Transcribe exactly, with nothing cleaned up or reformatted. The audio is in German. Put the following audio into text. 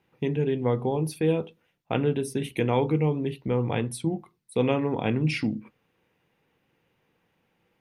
hinter den Waggons fährt, handelt es sich genau genommen nicht mehr um einen Zug, sondern um einen Schub.